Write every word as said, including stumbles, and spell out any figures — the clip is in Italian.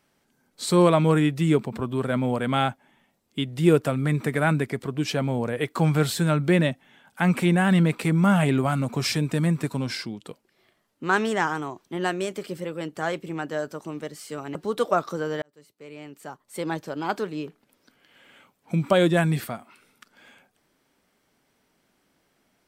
Solo l'amore di Dio può produrre amore, ma il Dio è talmente grande che produce amore e conversione al bene anche in anime che mai lo hanno coscientemente conosciuto. Ma a Milano, nell'ambiente che frequentavi prima della tua conversione, hai saputo qualcosa della tua esperienza? Sei mai tornato lì? Un paio di anni fa.